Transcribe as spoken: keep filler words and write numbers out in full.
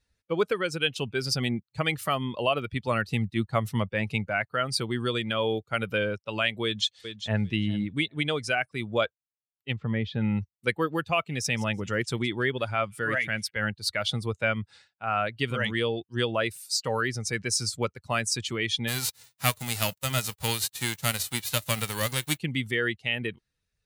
But with the residential business, I mean, coming from a lot of the people on our team do come from a banking background. So we really know kind of the the language and the we, we know exactly what information, like we're we're talking the same language, right? So we we're able to have very right. transparent discussions with them, uh, give them right. real real life stories and say, this is what the client's situation is. How can we help them, as opposed to trying to sweep stuff under the rug? Like we can be very candid.